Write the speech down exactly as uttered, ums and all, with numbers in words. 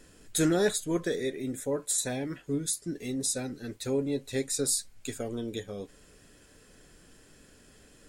Zunächst wurde er in Fort Sam Houston in San Antonio, Texas, gefangen gehalten.